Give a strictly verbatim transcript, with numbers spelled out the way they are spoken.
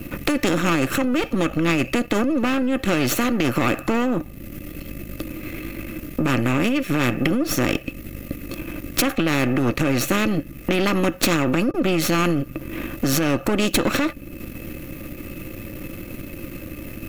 Tôi tự hỏi không biết một ngày tôi tốn bao nhiêu thời gian để gọi cô. Bà nói và đứng dậy. Chắc là đủ thời gian để làm một chảo bánh mì giòn. Giờ cô đi chỗ khác.